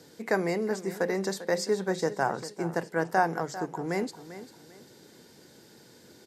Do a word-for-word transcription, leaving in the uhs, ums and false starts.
únicament les diferents espècies vegetals, interpretant els documents